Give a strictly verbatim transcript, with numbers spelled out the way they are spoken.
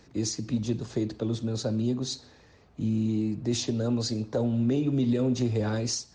esse pedido feito pelos meus amigos e destinamos então meio milhão de reais